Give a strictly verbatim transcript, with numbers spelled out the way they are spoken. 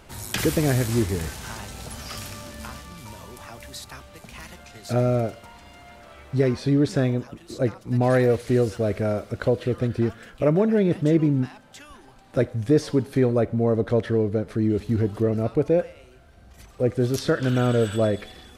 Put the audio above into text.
Good thing I have you here. I, I know how to stop the cataclysm. Uh, yeah, so you were saying, like, Mario feels like a, a cultural thing to you. But I'm wondering if maybe, like, this would feel like more of a cultural event for you if you had grown up with it. Like, there's a certain amount of, like,